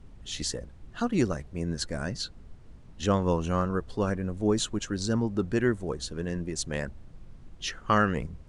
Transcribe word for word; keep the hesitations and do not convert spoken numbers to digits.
she said. "How do you like me in this guise?" Jean Valjean replied in a voice which resembled the bitter voice of an envious man. "Charming.